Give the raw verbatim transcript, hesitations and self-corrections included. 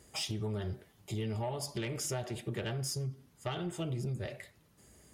Abschiebungen, die den Horst längsseitig begrenzen, fallen von diesem weg.